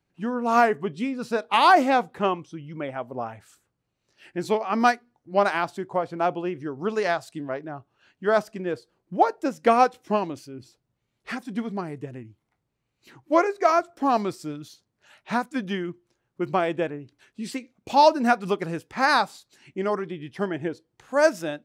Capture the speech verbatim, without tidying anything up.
your life. But Jesus said, I have come so you may have life. And so I might want to ask you a question I believe you're really asking right now. You're asking this: what does God's promises have to do with my identity? What does God's promises have to do with my identity? You see, Paul didn't have to look at his past in order to determine his present.